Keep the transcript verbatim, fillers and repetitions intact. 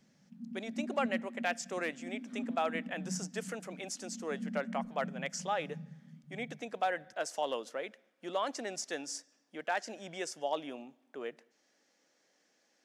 When you think about network-attached storage, you need to think about it, and this is different from instance storage, which I'll talk about in the next slide. You need to think about it as follows, right? You launch an instance, you attach an E B S volume to it,